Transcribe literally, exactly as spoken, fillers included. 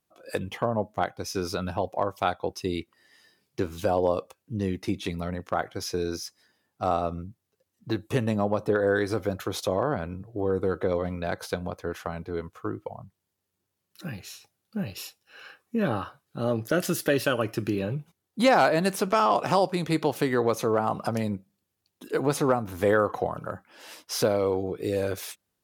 internal practices and help our faculty develop new teaching learning practices, um, depending on what their areas of interest are and where they're going next and what they're trying to improve on. Nice. Nice. Yeah. Um, that's a space I like to be in. Yeah. And it's about helping people figure what's around. I mean, what's around their corner. So if